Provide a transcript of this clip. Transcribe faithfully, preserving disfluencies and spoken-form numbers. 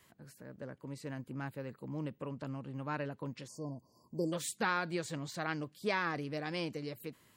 della Commissione Antimafia del Comune, pronta a non rinnovare la concessione dello stadio se non saranno chiari veramente gli effetti